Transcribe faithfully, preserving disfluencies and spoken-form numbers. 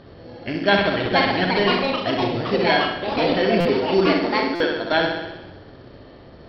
En caso de estar inerte, hay que considerar que el servicio público estatal